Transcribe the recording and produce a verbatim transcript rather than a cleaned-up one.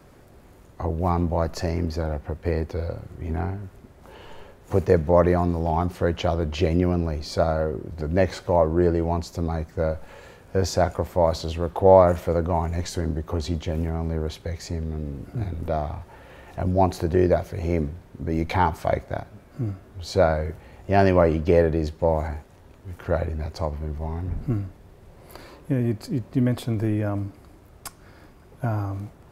are won by teams that are prepared to, you know, put their body on the line for each other genuinely. So the next guy really wants to make the, the sacrifices required for the guy next to him because he genuinely respects him and, mm. and, uh, and wants to do that for him. But you can't fake that. Mm. So the only way you get it is by creating that type of environment. Mm. Yeah, you, you mentioned the um, um,